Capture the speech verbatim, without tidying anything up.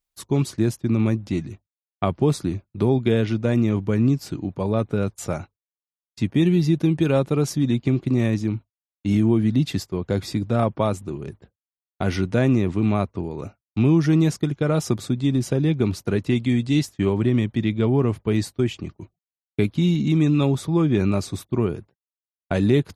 в следственном отделе, а после – долгое ожидание в больнице у палаты отца. Теперь визит императора с великим князем, и его величество, как всегда, опаздывает. Ожидание выматывало. Мы уже несколько раз обсудили с Олегом стратегию действий во время переговоров по источнику. Какие именно условия нас устроят? Олег